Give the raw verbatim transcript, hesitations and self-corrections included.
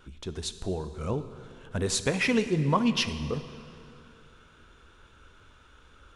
to this poor girl, and especially in my chamber,